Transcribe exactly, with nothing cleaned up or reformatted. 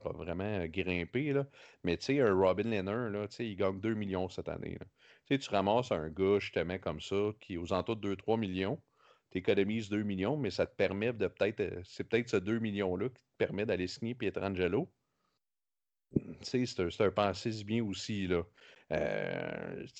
a vraiment grimpé, là. Mais tu sais, un Robin Lehner, là, il gagne deux millions cette année. Tu ramasses un gars, justement, comme ça, qui est aux alentours de deux à trois millions. Tu économises deux millions, mais ça te permet de peut-être... C'est peut-être ce deux millions-là qui te permet d'aller signer Pietrangelo. Tu sais, c'est un, c'est un pensée bien aussi, là. Euh,